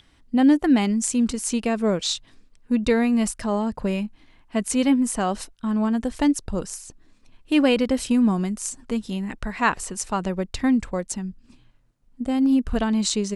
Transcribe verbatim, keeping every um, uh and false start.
None of the men seemed to see Gavroche, who during this colloquy had seated himself on one of the fence posts. He waited a few moments, thinking that perhaps his father would turn towards him. Then he put on his shoes